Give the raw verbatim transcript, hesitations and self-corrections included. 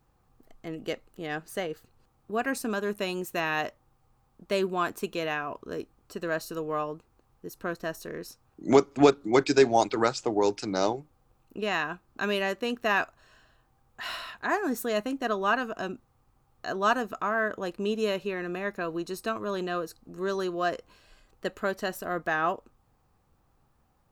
and get, you know, safe. What are some other things that they want to get out, like, to the rest of the world, these protesters? What what what do they want the rest of the world to know? Yeah, I mean, I think that honestly, I think that a lot of um, a lot of our like media here in America, we just don't really know it's really what the protests are about.